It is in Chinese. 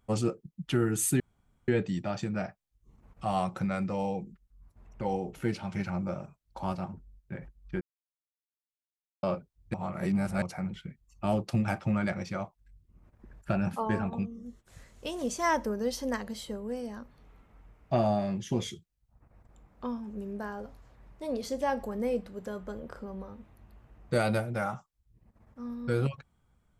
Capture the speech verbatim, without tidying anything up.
我是就是四月底到现在啊，可能都都非常非常的夸张。对，就好了，应该三我才能睡，然后通还通了两个宵，反正非常恐怖。哦，诶，你现在读的是哪个学位呀？嗯，硕士。哦，明白了。那你是在国内读的本科吗？对啊，对啊，对啊。所以说嗯，